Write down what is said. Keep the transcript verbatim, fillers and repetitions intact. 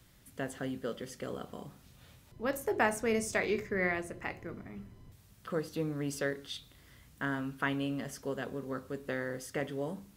That's how you build your skill level. What's the best way to start your career as a pet groomer? Of course, doing research, um, finding a school that would work with their schedule,